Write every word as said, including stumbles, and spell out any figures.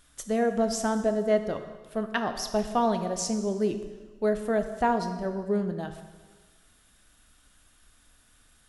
to there above San Benedetto, from Alps by falling at a single leap, where for a thousand there were room enough.